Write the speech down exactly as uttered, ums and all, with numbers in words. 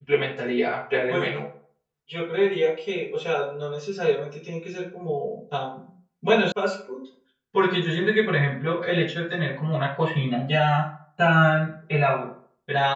implementaría crear el Bueno, menú. yo creería que, o sea, no necesariamente tiene que ser como tan, bueno, es fast food, porque yo siento que, por ejemplo, el hecho de tener como una cocina ya tan elaborada